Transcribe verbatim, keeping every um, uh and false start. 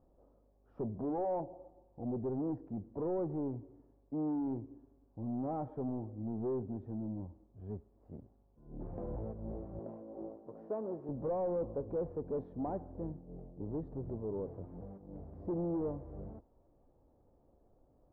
щоб було у модерністській прозі і у нашому невизначеному житті. Оксана зібрала таке-сяке шмаття і вийшла за ворота. Сіріло.